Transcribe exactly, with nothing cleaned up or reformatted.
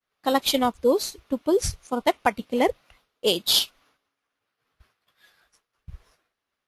collection of those tuples for that particular age.